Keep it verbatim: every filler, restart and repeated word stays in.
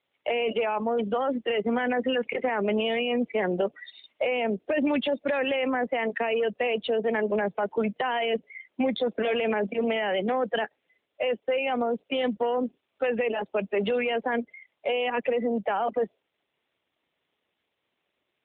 Eh, llevamos dos, tres semanas en las que se han venido evidenciando eh, pues muchos problemas, se han caído techos en algunas facultades, muchos problemas de humedad en otra. Este, digamos, tiempo pues de las fuertes lluvias han eh, acrecentado pues